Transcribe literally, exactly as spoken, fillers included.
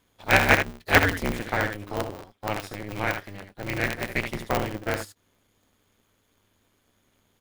I, I, every team should hire him global, honestly, in my opinion. I mean, I, I think he's probably the best